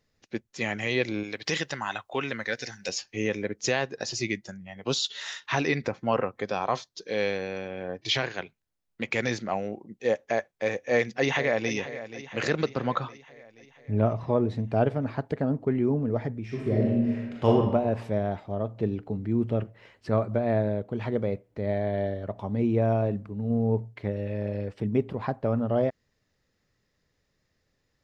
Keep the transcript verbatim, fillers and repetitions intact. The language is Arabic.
بت يعني هي اللي بتخدم على كل مجالات الهندسه، هي اللي بتساعد اساسي جدا. يعني بص، هل انت في مره كده عرفت اه تشغل ميكانيزم او آه، آه، آه، آه، اي حاجه آلية من غير ما تبرمجها؟ لا خالص. انت عارف انا حتى كمان كل يوم الواحد بيشوف يعني تطور بقى في حوارات الكمبيوتر، سواء بقى كل حاجة بقت آه، رقمية، البنوك، آه، في المترو حتى وانا رايح